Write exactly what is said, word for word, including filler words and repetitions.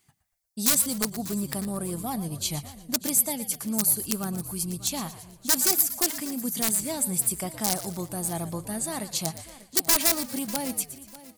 Если бы губы Никанора Ивановича, да приставить к носу Ивана Кузьмича, да взять сколько-нибудь развязности, какая у Балтазара Балтазарыча, да, пожалуй, прибавить